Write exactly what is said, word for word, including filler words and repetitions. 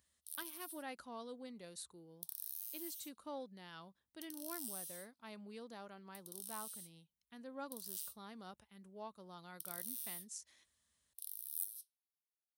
I have what I call a window school. It is too cold now, but in warm weather I am wheeled out on my little balcony, and the Ruggleses climb up and walk along our garden fence